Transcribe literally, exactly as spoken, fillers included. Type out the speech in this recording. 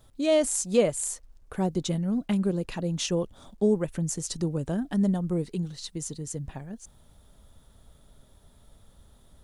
Yes, yes, cried the General, angrily cutting short all references to the weather and the number of English visitors in Paris.